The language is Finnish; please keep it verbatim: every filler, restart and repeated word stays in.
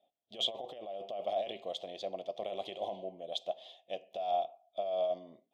jos on kokeillaan jotain vähän erikoista, niin semmoinen todellakin on mun mielestä, että ähm,